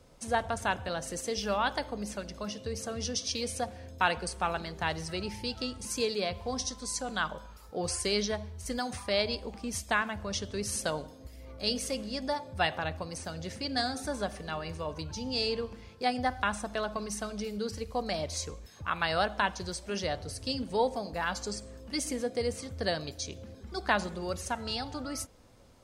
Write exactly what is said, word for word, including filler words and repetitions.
precisar passar pela C C J, a Comissão de Constituição e Justiça, para que os parlamentares verifiquem se ele é constitucional, ou seja, se não fere o que está na Constituição. Em seguida, vai para a Comissão de Finanças, afinal envolve dinheiro, e ainda passa pela Comissão de Indústria e Comércio. A maior parte dos projetos que envolvam gastos precisa ter esse trâmite. No caso do orçamento do Estado,